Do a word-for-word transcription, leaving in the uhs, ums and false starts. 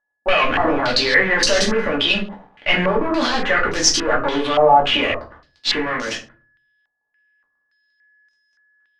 Well, anyhow, dear, you're starting me thinking, and maybe we'll have Jacobinski up over our shit. She murmured.